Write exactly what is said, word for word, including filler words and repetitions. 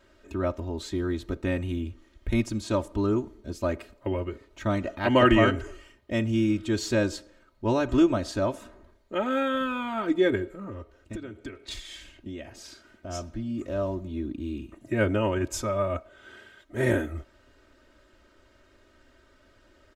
throughout the whole series, but then he paints himself blue as like I love it. Trying to act I'm already in. And he just says, "Well, I blew myself." Ah, I get it. Oh. And, yes, uh, B L U E. Yeah, no, it's uh, man.